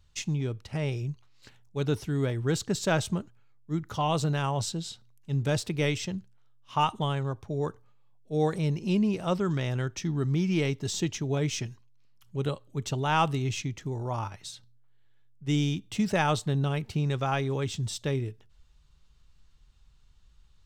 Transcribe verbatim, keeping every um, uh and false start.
you obtain, whether through a risk assessment, root cause analysis, investigation, hotline report, or in any other manner to remediate the situation which allowed the issue to arise. The two thousand nineteen evaluation stated,